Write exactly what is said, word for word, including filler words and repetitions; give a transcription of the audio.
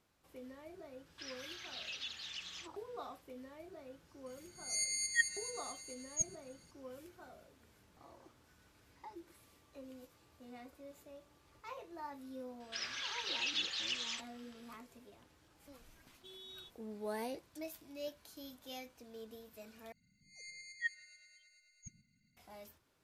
Finai Lake Wormhug. Hola, Finai Lake Wormhug. Hola, Finai Lake Wormhug. Oh, hugs. And he, he has to say, I love you. I love you. And we have to go. What? Miss Nikki gave me these in her. Because